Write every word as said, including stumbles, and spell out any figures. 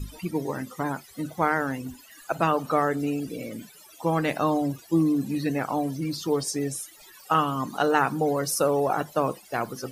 people were inquir- inquiring about gardening and growing their own food, using their own resources um, a lot more. So I thought that was a